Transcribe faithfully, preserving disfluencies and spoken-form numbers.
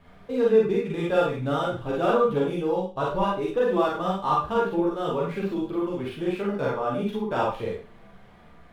અને big data વિજ્ઞાન હજારો જનીનો અથવા એક જ વારમાં આખા છોડના વંશસૂત્રોનું વિશ્લેષણ કરવાની છૂટ આપશે.